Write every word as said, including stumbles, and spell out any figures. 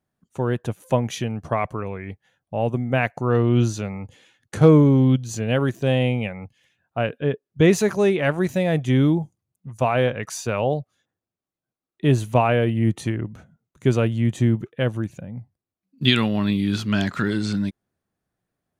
for it to function properly. All the macros and codes and everything. And I it, basically everything I do via Excel is via YouTube because I YouTube everything. You don't want to use macros and